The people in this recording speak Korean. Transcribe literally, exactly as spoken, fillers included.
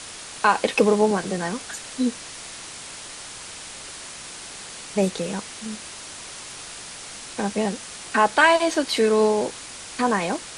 아, 이렇게 물어보면 안 되나요? 네 개요. 음. 그러면 바다에서 주로 사나요?